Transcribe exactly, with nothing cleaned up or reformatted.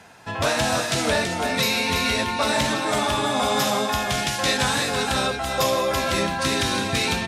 Well, correct me if I am wrong, and I would love for you to be